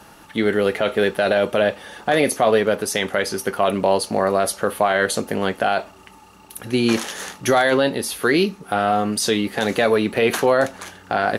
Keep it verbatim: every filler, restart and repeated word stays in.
you would really calculate that out, but I, I think it's probably about the same price as the cotton balls, more or less, per fire, something like that. The dryer lint is free, um, so you kind of get what you pay for. Uh,